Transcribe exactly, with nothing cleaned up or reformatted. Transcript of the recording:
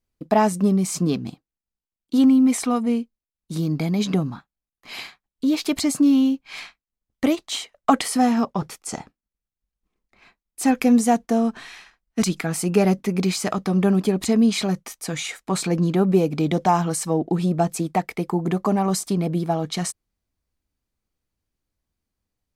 Prázdniny s nimi. Jinými slovy, jinde než doma. Ještě přesněji, pryč od svého otce. Celkem vzato, říkal si Garrett, když se o tom donutil přemýšlet, což v poslední době, kdy dotáhl svou uhýbací taktiku k dokonalosti, nebývalo často.